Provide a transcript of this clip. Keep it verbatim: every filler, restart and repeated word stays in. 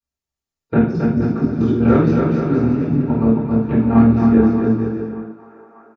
Ten se zrealizuje jen o velký kriminální svět.